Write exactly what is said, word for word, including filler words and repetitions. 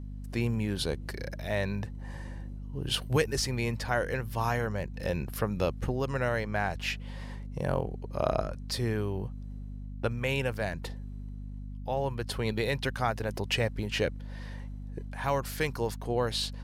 theme music and just witnessing the entire environment, and from the preliminary match, you know, uh, to the main event, all in between, the Intercontinental Championship. Howard Finkel, of course,